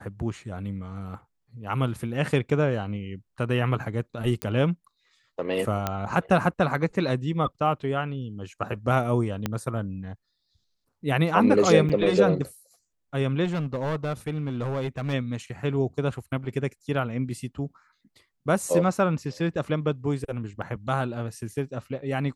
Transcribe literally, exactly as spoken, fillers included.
بحبوش يعني، ما عمل في الاخر كده يعني، ابتدى يعمل حاجات اي كلام. تمام. فحتى حتى الحاجات القديمه بتاعته يعني مش بحبها قوي، يعني مثلا يعني ام عندك اي ام ليجند مثلا. ليجند. اي ام ليجند اه ده فيلم اللي هو ايه، تمام ماشي حلو وكده، شفناه قبل كده كتير على ام بي سي اتنين. بس اه. مثلا سلسله افلام باد بويز انا مش بحبها، الأ- سلسله افلام يعني